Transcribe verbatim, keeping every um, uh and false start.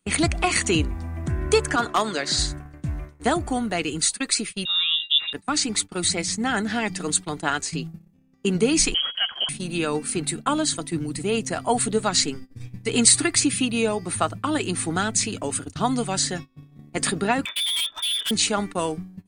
eigenlijk echt in. Dit kan anders. Welkom bij de instructievideo het wassingsproces na een haartransplantatie. In deze video vindt u alles wat u moet weten over de wassing. De instructievideo bevat alle informatie over het handenwassen, het gebruik van shampoo,